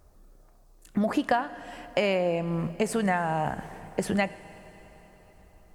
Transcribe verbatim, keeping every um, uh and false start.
Mujica eh, es una, es una